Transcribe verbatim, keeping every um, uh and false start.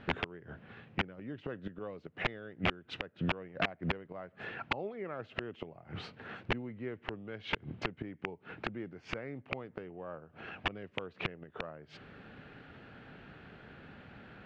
your career. You know, you're expected to grow as a parent. You're expected to grow in your academic life. Only in our spiritual lives do we give permission to people to be at the same point they were when they first came to Christ.